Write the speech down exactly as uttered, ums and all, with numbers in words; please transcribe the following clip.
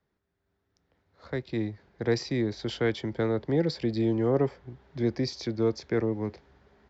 хоккей россия сша чемпионат мира среди юниоров две тысячи двадцать первый год